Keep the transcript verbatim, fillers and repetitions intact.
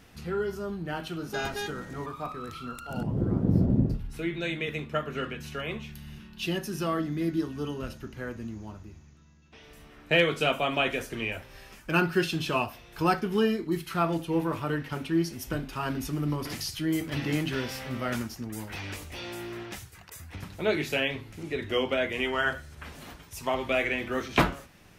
Terrorism, natural disaster, and overpopulation are all on the rise. So even though you may think preppers are a bit strange, chances are you may be a little less prepared than you want to be. Hey, what's up? I'm Mike Escamilla. And I'm Christian Schaff. Collectively, we've traveled to over one hundred countries and spent time in some of the most extreme and dangerous environments in the world. I know what you're saying. You can get a go bag anywhere, survival bag at any grocery store.